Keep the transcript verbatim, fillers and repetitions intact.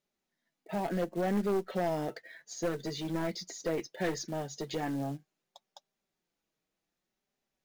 Partner Grenville Clark served as United States Postmaster General.